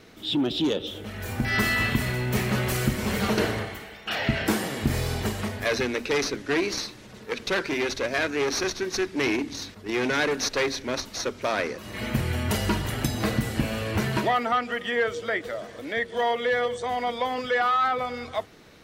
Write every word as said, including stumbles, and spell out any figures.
σημασίας. As in the case of Greece, if Turkey is to have the assistance it needs, the United States must supply it. one hundred years later, the Negro lives on a lonely island of